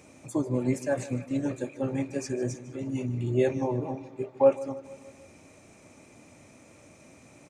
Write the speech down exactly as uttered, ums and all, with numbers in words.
Futbolista argentino que actualmente se desempeña en Guillermo Brown de Puerto.